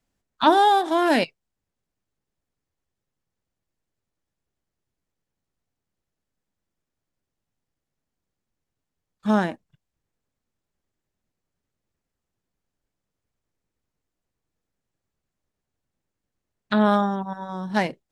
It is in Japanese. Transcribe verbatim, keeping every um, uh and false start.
ああ、はい。はい。ああ、はい。